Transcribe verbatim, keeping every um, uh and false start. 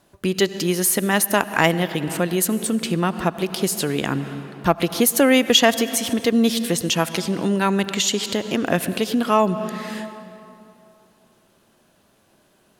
bietet dieses Semester eine Ringvorlesung zum Thema Public History an. Public History beschäftigt sich mit dem nichtwissenschaftlichen Umgang mit Geschichte im öffentlichen Raum.